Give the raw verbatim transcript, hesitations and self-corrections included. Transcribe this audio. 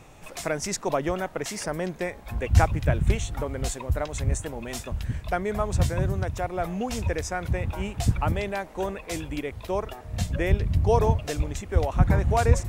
Francisco Bayona, precisamente de Capital Fish, donde nos encontramos en este momento. También vamos a tener una charla muy interesante y amena con el director del coro del municipio de Oaxaca de Juárez